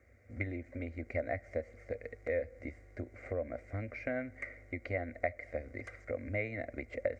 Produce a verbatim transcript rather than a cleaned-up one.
Believe me, you can access uh, this to, from a function. You can access this from main, which is